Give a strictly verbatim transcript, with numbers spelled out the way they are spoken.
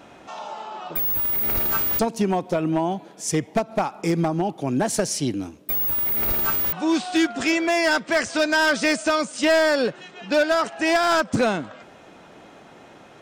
Sentimentalement, c'est papa et maman qu'on assassine. Vous supprimez un personnage essentiel de leur théâtre.